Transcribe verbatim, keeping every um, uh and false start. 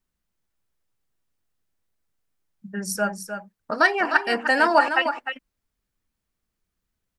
بالظبط. والله الح- التنوع حلو.